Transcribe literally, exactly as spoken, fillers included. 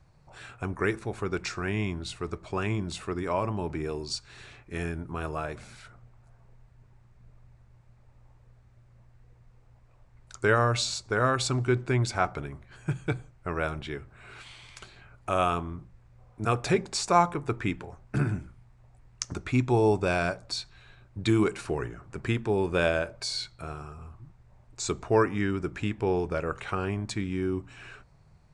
I'm grateful for the trains, for the planes, for the automobiles in my life. There are, there are some good things happening around you. Um, now take stock of the people, the people that do it for you, the people that uh, support you, the people that are kind to you,